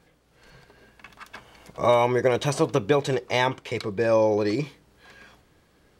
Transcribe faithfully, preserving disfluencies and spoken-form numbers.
Um, we're going to test out the built-in amp capability.